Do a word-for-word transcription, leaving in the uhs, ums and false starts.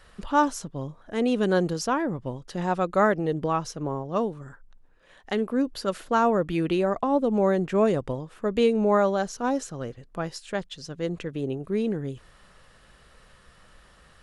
possible and even undesirable to have a garden in blossom all over, and groups of flower beauty are all the more enjoyable for being more or less isolated by stretches of intervening greenery.